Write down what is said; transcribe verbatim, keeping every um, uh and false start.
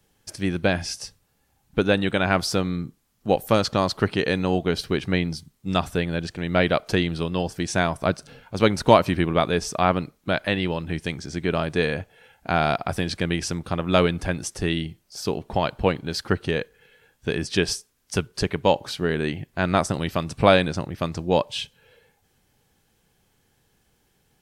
to be the best, but then you're going to have some what first class cricket in August, which means nothing. They're just going to be made up teams or North v South. I'd, I've spoken to quite a few people about this. I haven't met anyone who thinks it's a good idea. Uh, I think it's going to be some kind of low intensity, sort of quite pointless cricket that is just to tick a box, really. And that's not going to be fun to play, and it's not going to be fun to watch.